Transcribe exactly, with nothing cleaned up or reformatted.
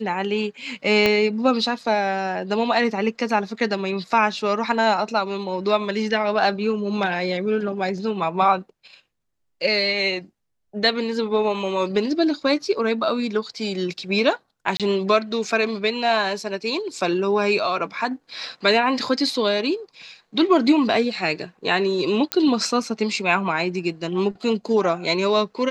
عليه آآ بابا مش عارفة ده ماما قالت عليك كذا على فكرة ده ما ينفعش، وأروح أنا أطلع من الموضوع ما ليش دعوة بقى بيهم هُم يعملوا اللي هُم عايزينه مع بعض. آآ ده بالنسبة لبابا وماما. بالنسبة لإخواتي قريبة أوي لأختي الكبيرة، عشان برضه فرق ما بيننا سنتين، فاللي هو هي أقرب حد. بعدين عندي إخواتي الصغيرين دول بارضيهم بأي حاجة، يعني ممكن مصاصة تمشي معاهم عادي جدًا، ممكن كورة، يعني هو الكورة